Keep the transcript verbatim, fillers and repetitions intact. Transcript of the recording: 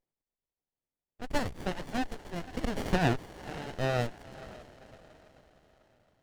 Okay, so the